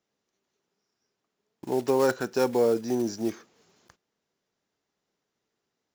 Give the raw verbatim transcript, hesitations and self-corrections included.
ну давай хотя бы один из них